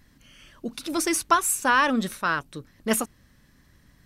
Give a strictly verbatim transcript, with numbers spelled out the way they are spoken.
O que vocês passaram de fato nessa